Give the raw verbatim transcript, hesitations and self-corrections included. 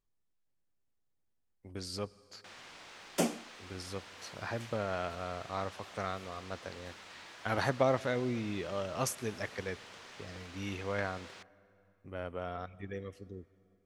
بالظبط. بالظبط، احب أ- اعرف اكتر عنه عامه يعني. انا بحب اعرف قوي اصل الاكلات، يعني دي هوايه عندي، بقى, بقى عندي دايما فضول.